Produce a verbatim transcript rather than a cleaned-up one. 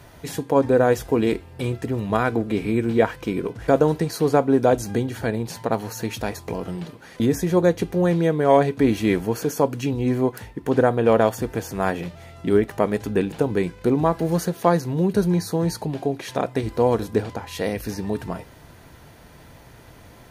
Isso poderá escolher entre um mago, guerreiro e arqueiro. Cada um tem suas habilidades bem diferentes para você estar explorando. E esse jogo é tipo um MMORPG, você sobe de nível e poderá melhorar o seu personagem e o equipamento dele também. Pelo mapa você faz muitas missões como conquistar territórios, derrotar chefes e muito mais.